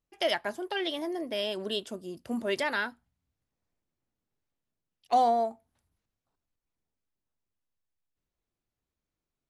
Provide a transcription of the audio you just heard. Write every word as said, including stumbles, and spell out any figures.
때 약간 손 떨리긴 했는데, 우리 저기 돈 벌잖아. 어,